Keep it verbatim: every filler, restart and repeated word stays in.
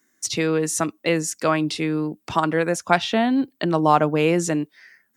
too is some is going to ponder this question in a lot of ways. And